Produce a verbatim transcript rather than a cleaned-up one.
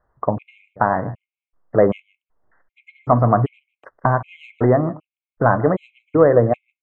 คงตายอะไรความสัมพันธ์ที่พาเลี้ยงหลานก็ไม่ด้วยอะไรเงี้ย